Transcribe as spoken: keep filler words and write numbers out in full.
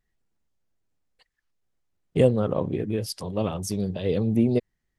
يا نهار ابيض يا اسطى، والله العظيم الايام دي